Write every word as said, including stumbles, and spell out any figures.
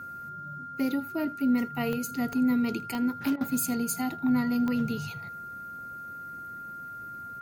Perú fue el primer país latinoamericano en oficializar una lengua indígena.